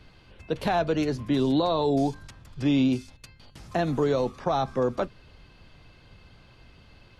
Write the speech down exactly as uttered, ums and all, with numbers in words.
The cavity is below the embryo proper, but